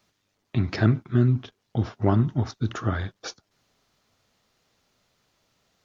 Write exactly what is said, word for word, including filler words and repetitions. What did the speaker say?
Encampment of one of the tribes.